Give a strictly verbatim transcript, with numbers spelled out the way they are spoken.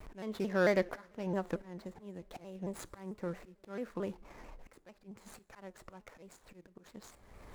Then she heard a crackling of the branches near the cave and sprang to her feet joyfully, expecting to see Cadoc's black face through the bushes.